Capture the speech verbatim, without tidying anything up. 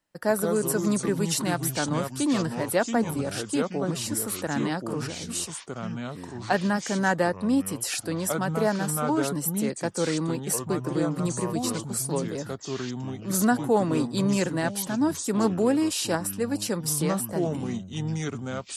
оказываются в непривычной обстановке, не находя поддержки и помощи со стороны окружающих. Однако надо отметить, что несмотря на сложности, которые мы испытываем в непривычных условиях, в знакомой и мирной обстановке мы более счастливы, чем все остальные.